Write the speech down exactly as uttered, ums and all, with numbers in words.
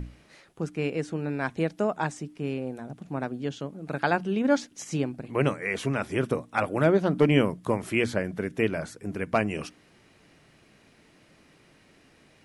Pues que es un acierto, así que nada, pues maravilloso. Regalar libros siempre. Bueno, es un acierto. ¿Alguna vez, Antonio, confiesa entre telas, entre paños,